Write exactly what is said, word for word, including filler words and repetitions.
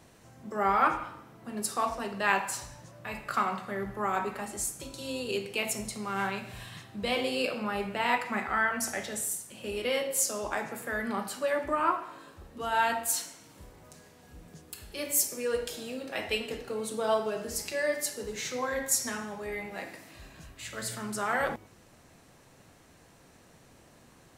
bra. When it's hot like that, I can't wear a bra because it's sticky, it gets into my belly, my back, my arms. I just hate it, so I prefer not to wear a bra, but it's really cute. I think it goes well with the skirts, with the shorts. Now I'm wearing like shorts from Zara.